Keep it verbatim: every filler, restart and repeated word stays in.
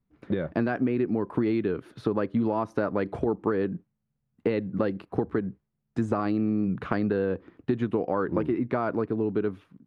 Yeah. And that made it more creative. So like you lost that like corporate ed like corporate design kind of digital art. Mm. Like it, it got like a little bit of